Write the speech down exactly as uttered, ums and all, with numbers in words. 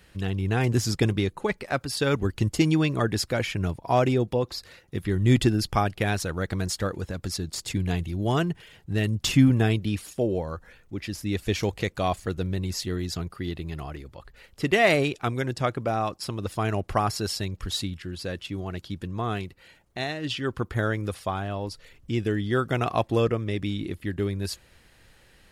ninety-nine. This is going to be a quick episode. We're continuing our discussion of audiobooks. If you're new to this podcast, I recommend start with episodes two ninety-one, then two ninety-four, which is the official kickoff for the mini-series on creating an audiobook. Today, I'm going to talk about some of the final processing procedures that you want to keep in mind as you're preparing the files. Either you're going to upload them, maybe if you're doing this